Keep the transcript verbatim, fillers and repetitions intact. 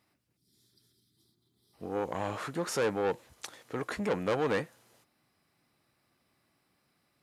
뭐, 아, 흑역사에 뭐, 별로 큰 게 없나 보네.